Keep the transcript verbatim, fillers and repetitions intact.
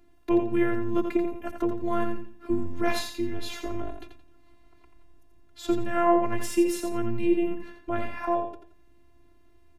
but we're looking at the one who rescued us from it. So now when I see someone needing my help,